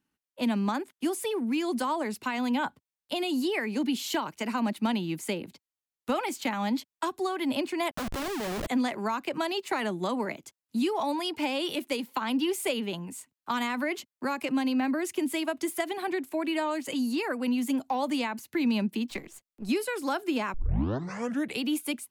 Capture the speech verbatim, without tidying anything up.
In a month, you'll see real dollars piling up. In a year, you'll be shocked at how much money you've saved. Bonus challenge, upload an internet phone bill and let Rocket Money try to lower it. You only pay if they find you savings. On average, Rocket Money members can save up to seven hundred forty dollars a year when using all the app's premium features. Users love the app. one hundred eighty-six